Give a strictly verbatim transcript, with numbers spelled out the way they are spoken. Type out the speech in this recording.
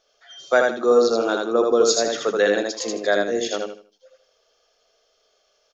Pat goes on a global search for the next incarnation.